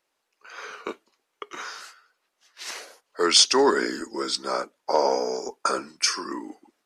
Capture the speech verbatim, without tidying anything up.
Her story was not all untrue.